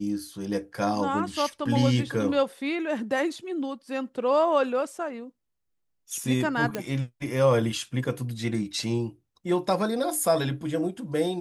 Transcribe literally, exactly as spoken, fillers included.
Isso, ele é calmo, ele Nossa, o oftalmologista do explica. meu filho é dez minutos. Entrou, olhou, saiu. Se, Explica porque nada. ele, é, ó, ele explica tudo direitinho. E eu tava ali na sala, ele podia muito bem